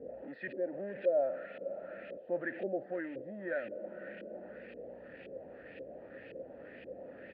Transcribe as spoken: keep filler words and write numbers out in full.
e se pergunta sobre como foi o dia,